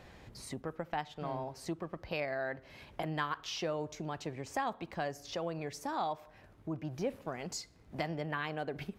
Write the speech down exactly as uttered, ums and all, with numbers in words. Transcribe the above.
super professional, mm. super prepared, and not show too much of yourself, because showing yourself would be different than the nine other people